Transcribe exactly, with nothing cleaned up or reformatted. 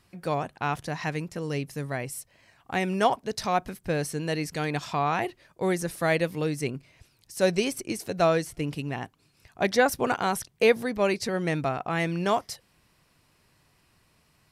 got after having to leave the race. I am not the type of person that is going to hide or is afraid of losing. So this is for those thinking that. I just want to ask everybody to remember I am not